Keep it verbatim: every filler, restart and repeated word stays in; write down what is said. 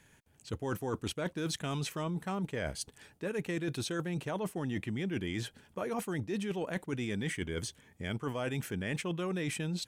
Support for Perspectives comes from Comcast, dedicated to serving California communities by offering digital equity initiatives and providing financial donations